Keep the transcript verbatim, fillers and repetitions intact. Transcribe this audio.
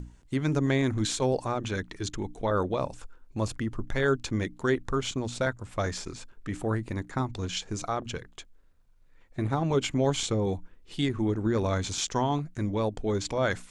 Even the man whose sole object is to acquire wealth must be prepared to make great personal sacrifices before he can accomplish his object. And how much more so he who would realize a strong and well-poised life.